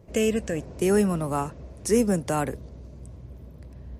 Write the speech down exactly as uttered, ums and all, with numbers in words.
っていると言ってよいものが随分とある。